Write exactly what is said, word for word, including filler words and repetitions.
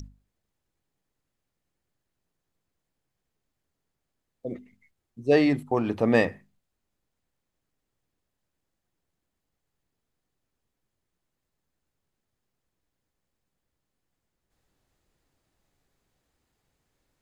زي الفل تمام.